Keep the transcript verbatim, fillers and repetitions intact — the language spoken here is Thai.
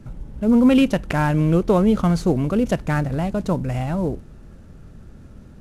แล้วมึงก็ไม่รีบจัดการมึงรู้ตัวไม่มีความสุขมึงก็รีบจัดการแต่แรกก็จบแล้ว